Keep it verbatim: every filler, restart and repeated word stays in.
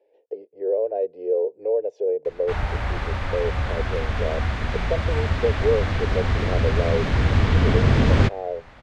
the, your own ideal, nor necessarily the most prestigious, most high-paying job, but something that works that lets you have a life, that lets you have